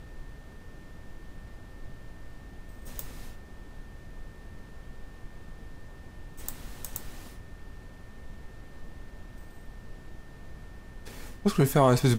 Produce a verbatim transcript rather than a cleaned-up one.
Je pense que je vais faire un espèce de